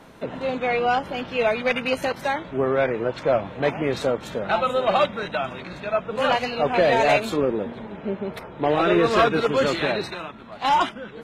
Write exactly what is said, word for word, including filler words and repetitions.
Doing very well, thank you. Are you ready to be a soap star? We're ready. Let's go. Make me a soap star. How about a little hug for the Donnelly? Just get off the bus. Okay, absolutely. Melania said this was okay. I just got off the bus. Oh.